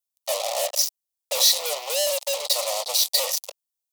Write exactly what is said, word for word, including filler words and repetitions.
Es es eine rare literarische Texte.